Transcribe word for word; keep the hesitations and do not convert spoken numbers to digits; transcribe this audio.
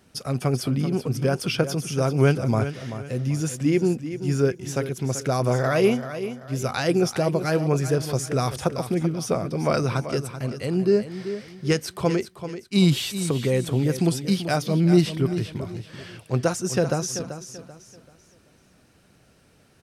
anfangen zu lieben, uns wertzuschätzen und zu sagen, Moment einmal, äh, dieses Leben, diese, ich sag jetzt mal Sklaverei, diese eigene Sklaverei, wo man sich selbst versklavt hat auf eine gewisse Art und Weise, hat jetzt ein Ende. Jetzt komme ich zur Geltung, jetzt muss ich erstmal mich glücklich machen. Und das ist ja das,